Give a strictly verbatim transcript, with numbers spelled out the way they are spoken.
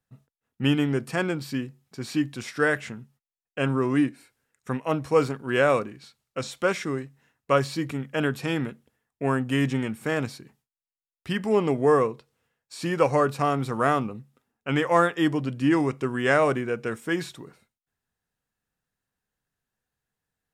meaning the tendency to seek distraction and relief from unpleasant realities, especially by seeking entertainment or engaging in fantasy. People in the world see the hard times around them, and they aren't able to deal with the reality that they're faced with.